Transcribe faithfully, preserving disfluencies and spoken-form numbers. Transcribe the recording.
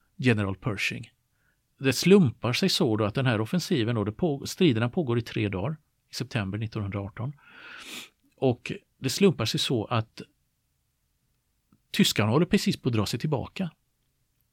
general Pershing. Det slumpar sig så då att den här offensiven, då, det på, striderna pågår i tre dagar i september nittonhundraarton. Och det slumpar sig så att tyskarna håller precis på att dra sig tillbaka.